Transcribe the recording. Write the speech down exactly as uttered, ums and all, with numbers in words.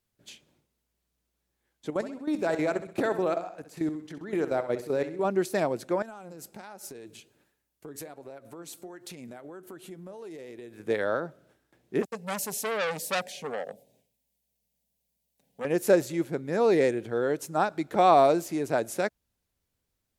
So when you read that, you got to be careful to, to, to read it that way so that you understand what's going on in this passage. For example, that verse fourteen, that word for humiliated there isn't necessarily sexual. When it says you've humiliated her, it's not because he has had sex.